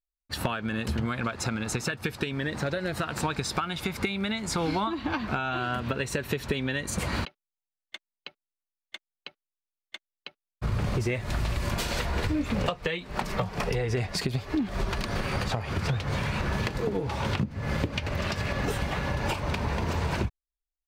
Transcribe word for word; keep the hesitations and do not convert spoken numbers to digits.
It's five minutes, we've been waiting about ten minutes. They said fifteen minutes. I don't know if that's like a Spanish fifteen minutes or what, uh, but they said fifteen minutes. He's here. Update. Oh, yeah, he's here. Excuse me. Hmm. Sorry. Sorry. Oh.